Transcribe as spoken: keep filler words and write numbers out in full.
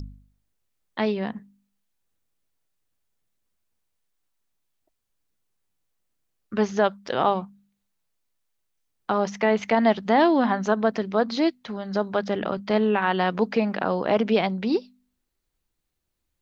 ايوه. بالظبط اه. اه سكاي سكانر ده، وهنظبط البادجت ونظبط الاوتيل على بوكينج او اير بي ان بي.